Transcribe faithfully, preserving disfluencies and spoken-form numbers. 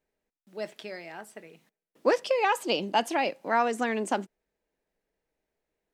With curiosity. With curiosity. That's right. We're always learning something.